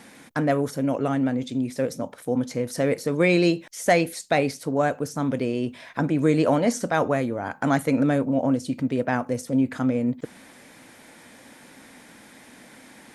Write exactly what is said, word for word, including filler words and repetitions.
And they're also not line managing you, so it's not performative. So it's a really safe space to work with somebody and be really honest about where you're at. And I think the more honest you can be about this when you come in,